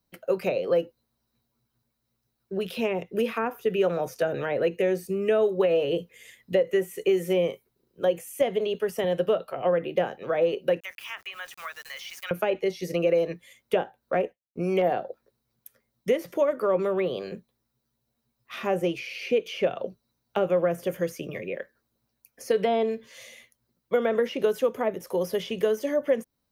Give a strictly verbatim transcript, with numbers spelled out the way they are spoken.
okay, like we can't we have to be almost done, right? Like there's no way that this isn't like seventy percent of the book already done, right? Like there can't be much more than this. She's going to fight this, she's going to get in, done, right? No. This poor girl, Maureen, has a shit show of a rest of her senior year. So then, remember, she goes to a private school. So she goes to her principal